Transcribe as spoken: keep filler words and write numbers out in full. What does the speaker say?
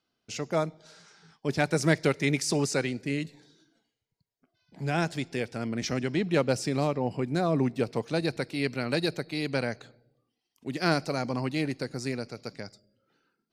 sokan, hogy hát ez megtörténik szó szerint így, de átvitt értelemben is. Ahogy a Biblia beszél arról, hogy ne aludjatok, legyetek ébren, legyetek éberek, úgy általában, ahogy élitek az életeteket.